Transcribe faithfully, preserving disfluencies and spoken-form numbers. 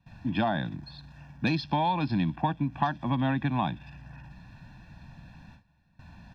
Giants. Baseball is an important part of American life.